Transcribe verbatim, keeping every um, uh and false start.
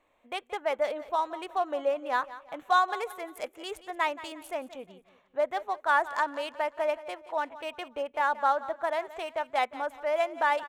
dig the weather informally for millennia and formally since at least the nineteenth century. Weather forecasts are made by collective quantitative data about the current state of the atmosphere and by